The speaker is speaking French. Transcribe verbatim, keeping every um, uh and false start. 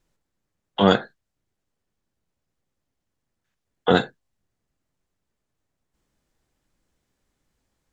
Ouais, ouais.